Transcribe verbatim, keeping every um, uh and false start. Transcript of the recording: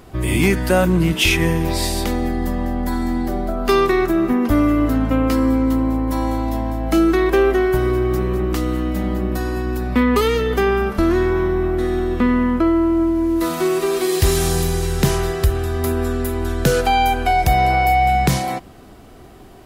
и там не честь.